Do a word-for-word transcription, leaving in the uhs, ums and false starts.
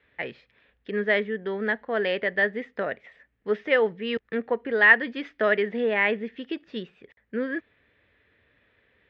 que nos ajudou na coleta das histórias. Você ouviu um compilado de histórias reais e fictícias. Nos